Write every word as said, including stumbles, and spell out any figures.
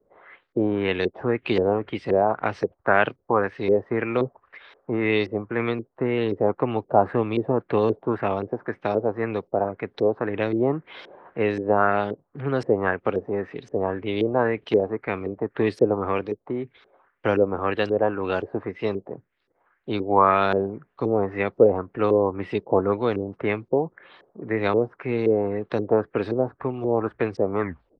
Y el hecho de que ya no lo quisiera aceptar, por así decirlo, eh, simplemente sea como caso omiso a todos tus avances que estabas haciendo para que todo saliera bien, es da una señal, por así decir, señal divina de que básicamente tú diste lo mejor de ti, pero a lo mejor ya no era el lugar suficiente. Igual, como decía, por ejemplo, mi psicólogo en un tiempo, digamos que tanto las personas como los pensamientos